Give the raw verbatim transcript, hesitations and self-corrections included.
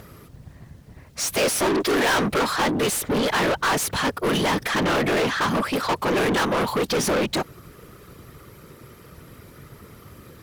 ষ্টেচনটো ৰামপ্ৰসাদ বিস্মী আৰু আছফাক উল্লাহ খানৰ দৰে সাহসীসকলৰ নামৰ সৈতে জড়িত।